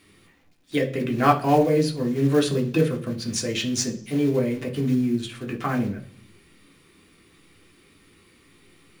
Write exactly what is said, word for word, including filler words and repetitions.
Yet they do not always or universally differ from sensations in any way that can be used for defining them.